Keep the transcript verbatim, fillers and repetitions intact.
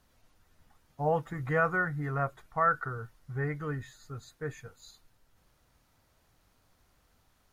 Altogether, he left Parker vaguely suspicious.